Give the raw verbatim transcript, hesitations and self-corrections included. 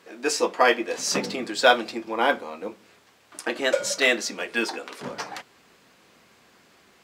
this will probably be the sixteenth or seventeenth one I've gone to. I can't stand to see my disc on the floor.